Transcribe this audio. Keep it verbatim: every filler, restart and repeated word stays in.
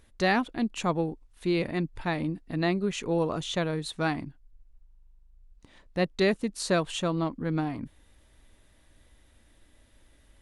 Doubt and trouble, fear and pain, and anguish all are shadows vain, that death itself shall not remain.